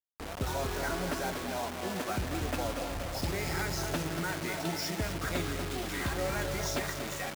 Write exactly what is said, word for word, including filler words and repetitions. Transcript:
خاطرمون زمین آخون بردی و بالا خونه هست اومده خورشیدم خیلی خوبه حرارتش یخ میزنه